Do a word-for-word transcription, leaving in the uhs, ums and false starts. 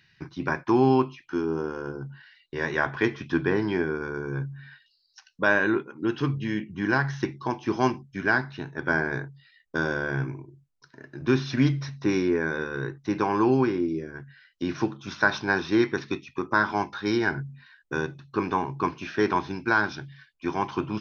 un petit bateau, tu peux, euh, et, et après tu te baignes. euh, ben, le, le truc du, du lac, c'est que quand tu rentres du lac, eh ben, euh, de suite, tu es, euh, t'es dans l'eau et, euh, et il faut que tu saches nager parce que tu peux pas rentrer euh, comme, dans, comme tu fais dans une plage. Tu rentres